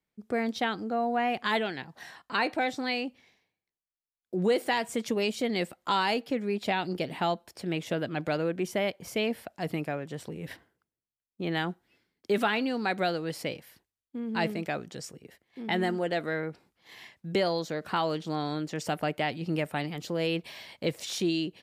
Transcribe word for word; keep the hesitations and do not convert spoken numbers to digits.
branch out and go away. I don't know. I personally, with that situation, if I could reach out and get help to make sure that my brother would be sa- safe, I think I would just leave. You know? If I knew my brother was safe, mm-hmm. I think I would just leave. Mm-hmm. And then whatever bills or college loans or stuff like that, you can get financial aid. If she